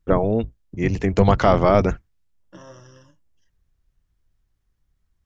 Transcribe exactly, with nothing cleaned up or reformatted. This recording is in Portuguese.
pra um e ele tentou uma cavada. Ah,